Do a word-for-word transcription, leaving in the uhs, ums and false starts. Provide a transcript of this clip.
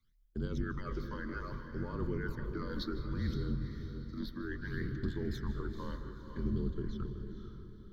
And as we're about to find out, a lot of what Ethic does that leads in to this very pain results from her time in the military service.